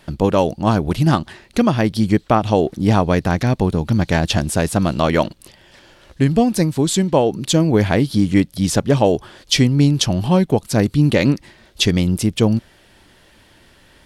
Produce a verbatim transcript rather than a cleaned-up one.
報道，我係胡天行，今日係二月八號，以下為大家報道今日嘅詳細新聞內容。聯邦政府宣布將會喺二月二十一號全面重開國際邊境，全面接種